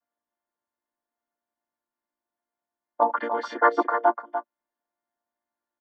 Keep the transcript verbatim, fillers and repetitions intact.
어, 그리고 시간, 시간도 금방.